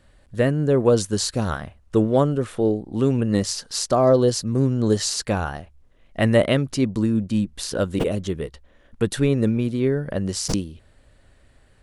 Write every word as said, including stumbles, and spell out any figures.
Then there was the sky, the wonderful, luminous, starless, moonless sky, and the empty blue deeps of the edge of it, between the meteor and the sea.